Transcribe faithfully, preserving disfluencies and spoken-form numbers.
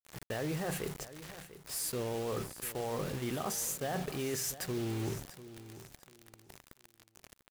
there you have it. So for the last step is to